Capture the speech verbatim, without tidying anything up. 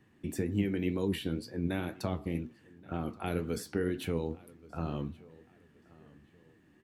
to human emotions and not talking um, out of a spiritual um,